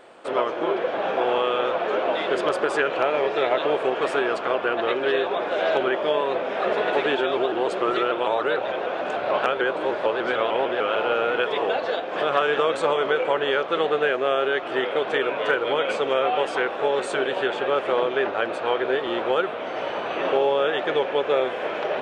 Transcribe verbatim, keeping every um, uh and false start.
Som jeg har vært på. Og det som er spesielt her er at her kommer folk og sier jeg skal ha den ølen. Vi kommer ikke å, å virre noen og spørre hva har du? Her vet folk hva de vil ha, og de er rett på. Her i dag så har vi med et par nyheter, og den ene er Krik og Telemark, som er basert på sure kirsebær fra Lindheimshagene i Gvarv. Og ikke nok med at det er